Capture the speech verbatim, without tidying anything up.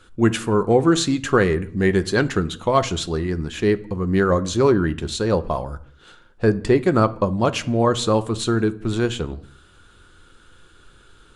which for overseas trade made its entrance cautiously in the shape of a mere auxiliary to sail power, had taken up a much more self-assertive position.